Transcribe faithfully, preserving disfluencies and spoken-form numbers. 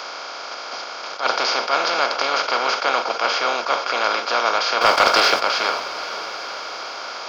Participants inactius que busquen ocupació un cop finalitzada la seva participació.